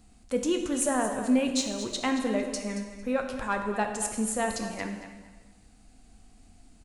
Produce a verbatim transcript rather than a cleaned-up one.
The deep reserve of nature which enveloped him, preoccupied without disconcerting him.